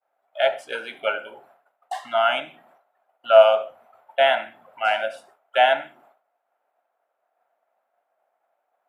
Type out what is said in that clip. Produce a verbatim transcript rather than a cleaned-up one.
x is equal to nine log ten minus ten